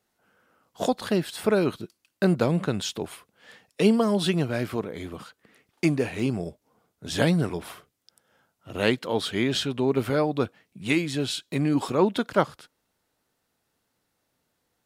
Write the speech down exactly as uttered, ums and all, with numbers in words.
God geeft vreugde en dankenstof. Eenmaal zingen wij voor eeuwig in de hemel zijn lof. Rijd als heerser door de velden, Jezus in uw grote kracht.